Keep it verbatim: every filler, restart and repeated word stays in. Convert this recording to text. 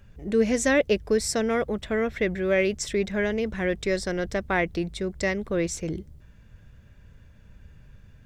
দুহেজাৰ একৈছ চনৰ ওঠৰ ফেব্ৰুৱাৰীত শ্ৰীধৰণে ভাৰতীয় জনতা পাৰ্টীত যোগদান কৰিছিল।